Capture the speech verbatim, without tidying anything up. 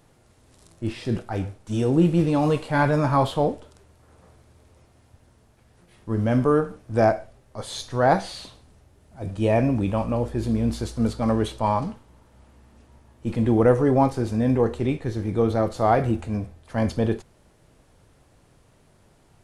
He should ideally be the only cat in the household. Remember that a stress, again, we don't know if his immune system is going to respond. He can do whatever he wants as an indoor kitty, because if he goes outside, he can transmit it.